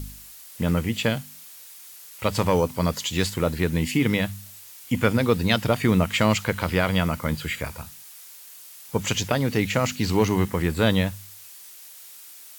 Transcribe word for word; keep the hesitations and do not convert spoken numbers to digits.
Mianowicie pracował od ponad trzydziestu lat w jednej firmie i pewnego dnia trafił na książkę Kawiarnia na końcu świata. Po przeczytaniu tej książki złożył wypowiedzenie